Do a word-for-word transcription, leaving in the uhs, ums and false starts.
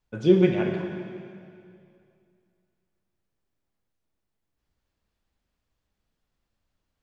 十分にあるか。